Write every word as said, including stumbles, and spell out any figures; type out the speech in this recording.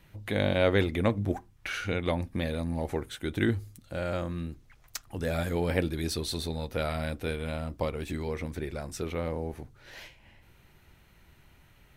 Jeg velger nok bort langt mer enn hva folk skulle tro. Um, og det er jo heldigvis også sånn at jeg etter et par og tjue år som freelancer, så er jo